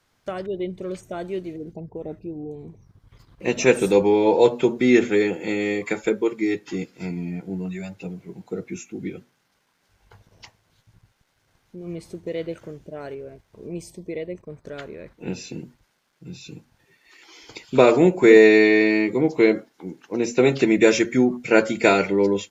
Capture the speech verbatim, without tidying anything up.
stadio dentro lo stadio diventa ancora più E certo, dopo complesso. otto birre e caffè Borghetti, eh, uno diventa proprio ancora più stupido. Non mi stupirei del contrario, ecco. Mi stupirei del contrario, ecco. Eh sì, eh sì. Bah, comunque, comunque, onestamente mi piace più praticarlo lo